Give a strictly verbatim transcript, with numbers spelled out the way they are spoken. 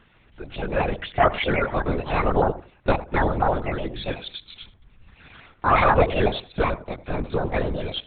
the genetic structure of an animal that no longer exists. I have accused that the Pennsylvania